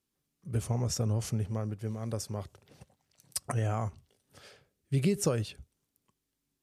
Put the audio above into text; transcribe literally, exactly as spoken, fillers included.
bevor man es dann hoffentlich mal mit wem anders macht. Ja, wie geht's euch?